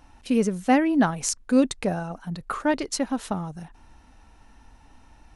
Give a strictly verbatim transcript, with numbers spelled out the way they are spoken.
She is a very nice, good girl and a credit to her father.